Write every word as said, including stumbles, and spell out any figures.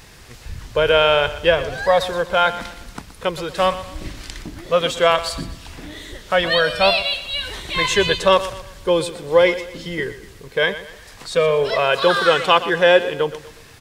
But uh, yeah, with the Frost River pack, comes with a tump, leather straps. How you wear a tump, make sure the tump goes right here, okay? So uh, don't put it on top of your head and don't